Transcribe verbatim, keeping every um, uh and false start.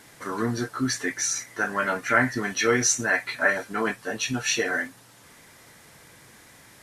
For room's acoustics, then when I'm trying to enjoy a snack I have no intention of sharing.